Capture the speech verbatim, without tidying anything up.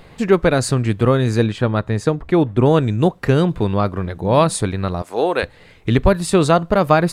de operação de drones, ele chama a atenção porque o drone no campo, no agronegócio, ali na lavoura, ele pode ser usado para várias